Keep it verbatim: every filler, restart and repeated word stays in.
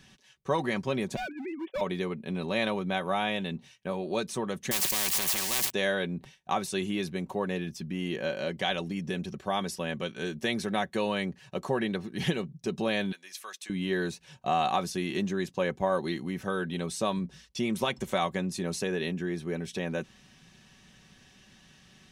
program plenty of time. What he did in Atlanta with Matt Ryan, and you know what sort of transpired since he left there, and obviously he has been coordinated to be a, a guy to lead them to the promised land. But uh, things are not going according to you know to plan in these first two years. Uh, obviously, injuries play a part. We we've heard you know some teams like the Falcons you know say that injuries. We understand that.